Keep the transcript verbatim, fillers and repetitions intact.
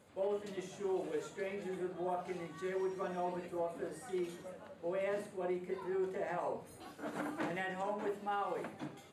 both in the shul, where strangers would walk in and Jay would run over to offer a seat or ask what he could do to help. And at home with Maui,